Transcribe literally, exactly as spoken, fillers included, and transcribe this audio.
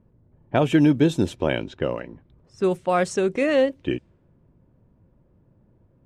How's your new business plans going? So far, so good. Did